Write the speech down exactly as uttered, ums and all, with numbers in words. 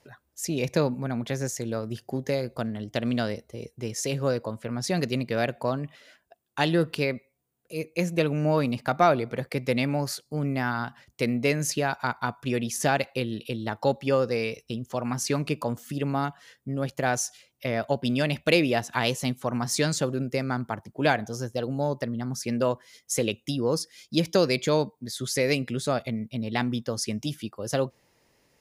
Sí, esto, bueno, muchas veces se lo discute con el término de de de sesgo de confirmación, que tiene que ver con algo que e es de algún modo inescapable, pero es que tenemos una tendencia a a priorizar el el acopio de de información que confirma nuestras, eh, opiniones previas a esa información sobre un tema en particular. Entonces, de algún modo terminamos siendo selectivos, y esto, de hecho, sucede incluso en en el ámbito científico. Es algo